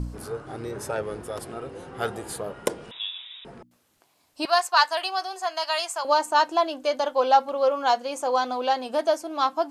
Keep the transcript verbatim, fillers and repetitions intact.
आणि साहेबांचं असणार हार्दिक स्वागत। ही बस पाथर्डीमधून संध्याकाळी सव्वा सात ला निघते तर कोल्हापूरवरून रात्री सव्वा नऊ ला निघत असून माफक